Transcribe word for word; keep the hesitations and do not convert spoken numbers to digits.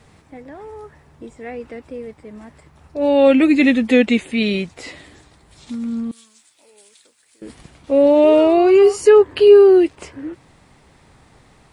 Hello. He's very dirty with the mud. Oh, look at your little dirty feet. Mm. Oh, so cute. Oh, you're so cute. Mm-hmm.